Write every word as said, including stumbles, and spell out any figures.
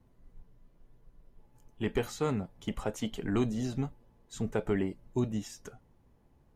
Les personnes qui pratiquent l'audisme sont appelées audistes.